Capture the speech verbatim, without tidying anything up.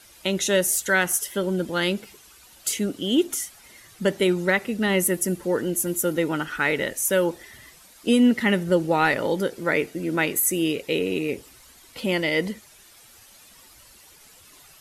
anxious, stressed, fill in the blank, to eat, but they recognize its importance and so they want to hide it. So in kind of the wild, right, you might see a canid